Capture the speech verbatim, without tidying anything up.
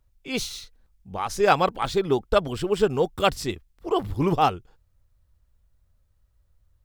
ইস, বাসে আমার পাশের লোকটা বসে বসে নখ কাটছে। পুরো ভুলভাল!